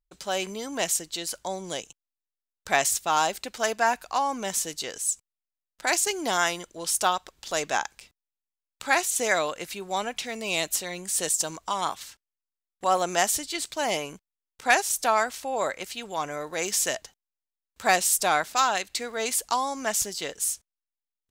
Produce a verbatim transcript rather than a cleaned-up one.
to play new messages only. Press five to play back all messages. Pressing nine will stop playback. Press zero if you want to turn the answering system off. While a message is playing, press star four if you want to erase it. Press star five to erase all messages.